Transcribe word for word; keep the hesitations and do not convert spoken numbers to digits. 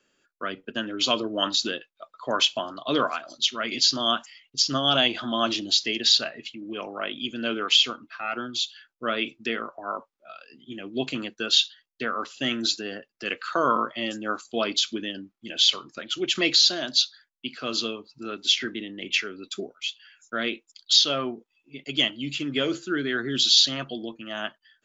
right? But then there's other ones that correspond to other islands, right? It's not it's not a homogeneous data set, if you will, right? Even though there are certain patterns, right? There are, uh, you know, looking at this, there are things that that occur, and there are flights within, you know, certain things, which makes sense because of the distributed nature of the tours, right? So again, you can go through there. Here's a sample looking at